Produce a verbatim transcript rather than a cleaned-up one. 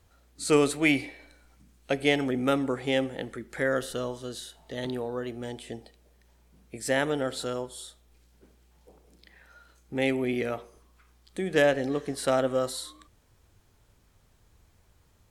So as we again remember him and prepare ourselves, as Daniel already mentioned, examine ourselves, may we uh, do that and look inside of us